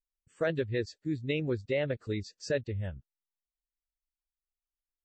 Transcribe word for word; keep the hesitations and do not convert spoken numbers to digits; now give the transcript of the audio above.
friend of his, whose name was Damocles, said to him,